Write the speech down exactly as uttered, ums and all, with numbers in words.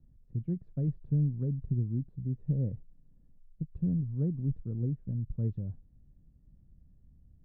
Cedric's face turned red to the roots of his hair. It turned red with relief and pleasure.